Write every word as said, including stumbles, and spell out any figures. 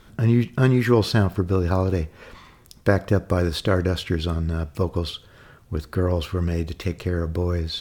Un- unusual sound for Billie Holiday, backed up by the Stardusters on uh, vocals, with girls were made to take care of boys.